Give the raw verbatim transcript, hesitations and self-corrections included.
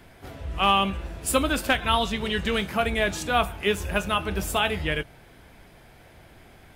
Um, some of this technology, when you're doing cutting-edge stuff, is has not been decided yet.